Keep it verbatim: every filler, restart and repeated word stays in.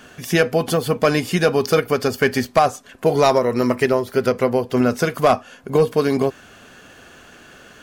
Sia počasno panichida bo crkvaca Sveti Spas, poglavarod na Makedonskата православна црква, господин Го...